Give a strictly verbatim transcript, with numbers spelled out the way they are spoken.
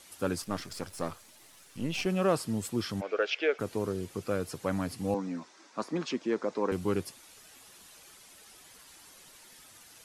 остались в наших сердцах. И еще не раз мы услышим о дурачке, который пытается поймать молнию, о смельчаке, который борется